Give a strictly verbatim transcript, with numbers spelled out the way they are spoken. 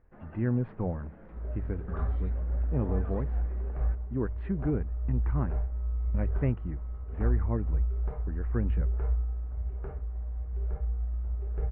"Dear Miss Thorne," he said earnestly, in a low voice, "you are too good and kind, and I thank you very heartily for your friendship."